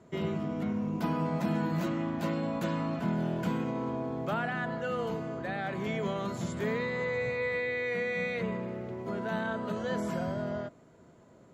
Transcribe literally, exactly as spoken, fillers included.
But I know that he won't stay without Melissa.